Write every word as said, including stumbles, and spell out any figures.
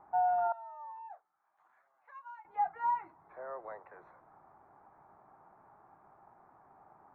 Come on, you blue! Pair of wankers.